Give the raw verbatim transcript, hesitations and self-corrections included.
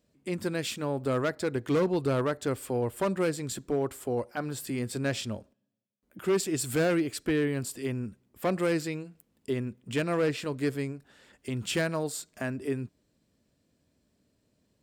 International Director, the Global Director for Fundraising Support for Amnesty International. Chris is very experienced in fundraising, in generational giving, in channels, and in